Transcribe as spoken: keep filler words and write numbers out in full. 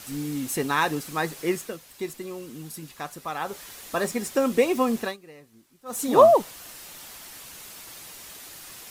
de cenários, mas eles, que eles têm um, um sindicato separado, parece que eles também vão entrar em greve. Então assim, uh! ó...